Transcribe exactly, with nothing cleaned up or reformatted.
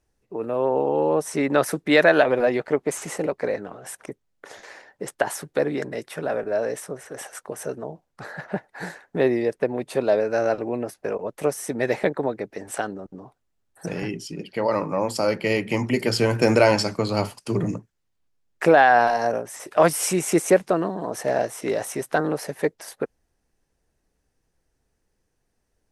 Uno, si no supiera, la verdad, yo creo que sí se lo cree, ¿no? Es que está súper bien hecho, la verdad, esos, esas cosas, ¿no? Me divierte mucho, la verdad, algunos, pero otros sí me dejan como que pensando, ¿no? Sí, sí, es que bueno, uno no sabe qué, qué implicaciones tendrán esas cosas a futuro, ¿no? Claro, sí. Oye, sí, sí es cierto, ¿no? O sea, si así están los efectos,